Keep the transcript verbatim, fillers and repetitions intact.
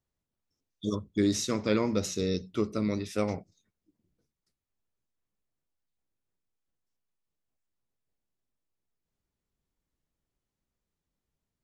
Alors que ici en Thaïlande, bah, c'est totalement différent.